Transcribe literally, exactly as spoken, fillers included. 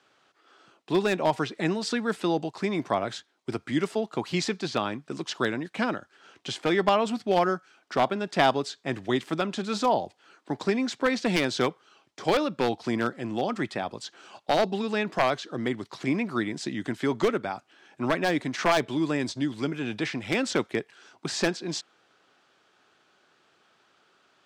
Blueland offers endlessly refillable cleaning products with a beautiful, cohesive design that looks great on your counter. Just fill your bottles with water, drop in the tablets, and wait for them to dissolve. From cleaning sprays to hand soap, toilet bowl cleaner, and laundry tablets, all Blueland products are made with clean ingredients that you can feel good about. And right now you can try Blueland's new limited edition hand soap kit with scents and